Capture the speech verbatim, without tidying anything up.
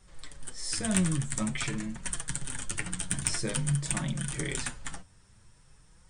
some function at a certain time period.